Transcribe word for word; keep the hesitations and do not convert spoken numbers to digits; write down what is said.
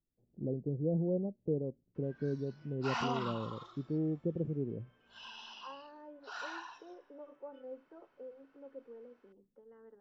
La intensidad es buena, pero creo que yo me iría por el duradero. ¿Y tú qué preferirías? Ay, es que lo correcto es lo que tú elegiste, la verdad.